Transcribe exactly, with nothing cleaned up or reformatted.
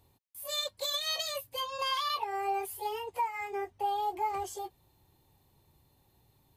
Si quieres tenerlo, lo siento, no te goce.